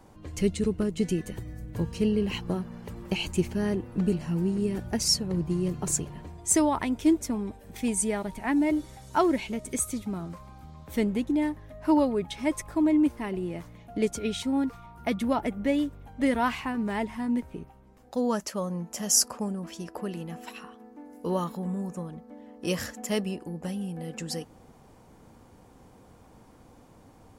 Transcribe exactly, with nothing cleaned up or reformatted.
تجربة جديدة، وكل لحظة احتفال بالهوية السعودية الأصيلة. سواء كنتم في زيارة عمل أو رحلة استجمام، فندقنا هو وجهتكم المثالية لتعيشون أجواء دبي براحة ما لها مثيل. قوة تسكن في كل نفحة، وغموض يختبئ بين جزيء.